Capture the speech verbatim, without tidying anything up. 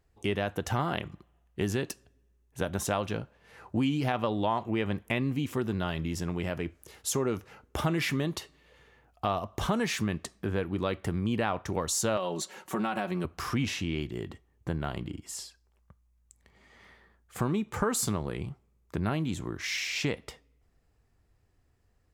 it at the time. Is it? Is that nostalgia? We have a long, we have an envy for the nineties, and we have a sort of punishment, a uh, punishment that we like to mete out to ourselves for not having appreciated the nineties. For me personally, the nineties were shit.